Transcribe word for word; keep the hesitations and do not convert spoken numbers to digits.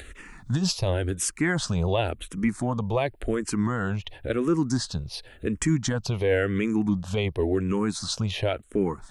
This time had scarcely elapsed before the black points emerged at a little distance, and two jets of air mingled with vapor were noiselessly shot forth.